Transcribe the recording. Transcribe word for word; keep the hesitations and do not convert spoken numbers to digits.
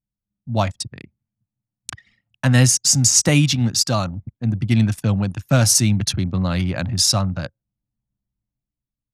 wife-to-be. And there's some staging that's done in the beginning of the film with the first scene between Bill Nighy and his son that